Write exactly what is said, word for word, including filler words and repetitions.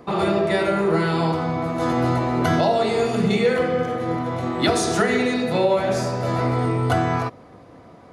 We'll get around. All you hear, your straining voice.